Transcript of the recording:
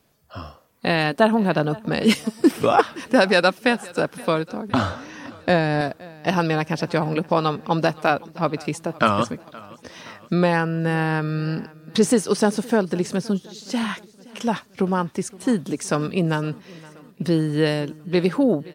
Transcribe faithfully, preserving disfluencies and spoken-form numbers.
Eh, där hånglade han upp mig. Va? Det hade vi hade fest så här på företaget. Eh, han menar kanske att jag hånglade på honom. Om detta har vi tvistat. Ja. Men eh, precis, och sen så följde liksom en sån jäkla romantisk tid liksom innan vi eh, blev ihop.